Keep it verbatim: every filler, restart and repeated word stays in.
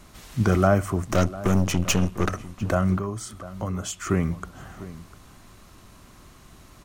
The life of that bungee jumper dangles on a string.